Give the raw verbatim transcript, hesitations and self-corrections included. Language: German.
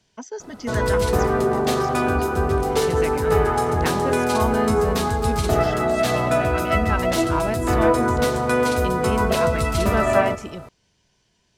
Was ist mit dieser Dankesformel? Ja, sehr gerne. Dankesformeln sind typische Schlussformeln am Ende eines Arbeitszeugnisses, in denen die Arbeitgeberseite ihr